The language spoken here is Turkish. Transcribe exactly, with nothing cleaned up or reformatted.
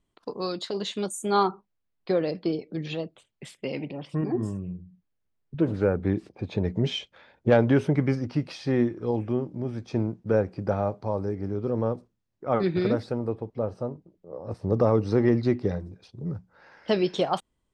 e, çalışmasına göre bir ücret isteyebilirsiniz. Hmm. Bu da güzel bir seçenekmiş. Yani diyorsun ki biz iki kişi olduğumuz için belki daha pahalıya geliyordur ama Hı hı. arkadaşlarını da toplarsan aslında daha ucuza gelecek yani diyorsun, değil mi? Tabii ki